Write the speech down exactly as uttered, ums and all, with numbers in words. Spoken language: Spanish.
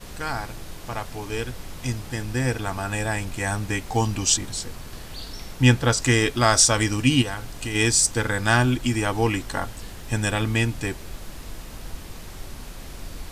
para poder entender la manera en que han de conducirse. Mientras que la sabiduría, que es terrenal y diabólica, generalmente